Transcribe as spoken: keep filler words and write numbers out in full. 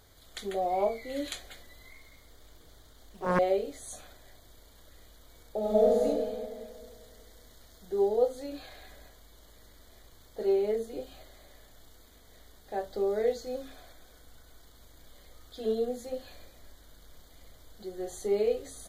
nove, dez, onze, doze, treze, quatorze, quinze, dezesseis,